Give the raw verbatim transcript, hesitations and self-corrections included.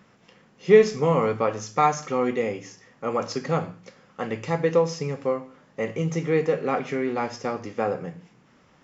Here's more about his past glory days and what's to come under Capital Singapore and integrated luxury lifestyle development.